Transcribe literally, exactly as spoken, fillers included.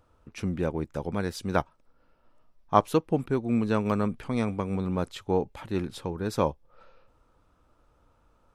준비하고 있다고 말했습니다. 앞서 폼페오 국무장관은 평양 방문을 마치고 팔 일 서울에서